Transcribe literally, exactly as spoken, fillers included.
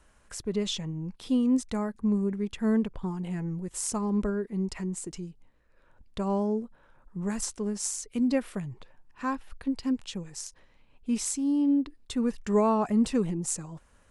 Expedition, Keen's dark mood returned upon him with somber intensity. Dull, restless, indifferent, half contemptuous, he seemed to withdraw into himself,